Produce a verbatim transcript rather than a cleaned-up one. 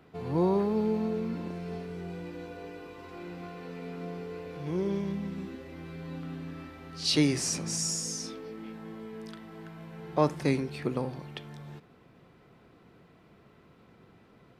Jesus. Oh, thank you, Lord.